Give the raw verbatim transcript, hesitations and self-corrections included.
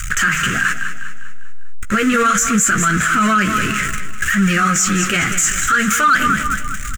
Spectacular. When you're asking someone, how are you? And the answer you get, I'm fine.